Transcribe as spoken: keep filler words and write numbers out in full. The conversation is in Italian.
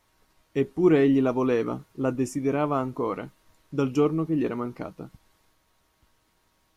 Eppure egli la voleva, la desiderava ancora, dal giorno che gli era mancata.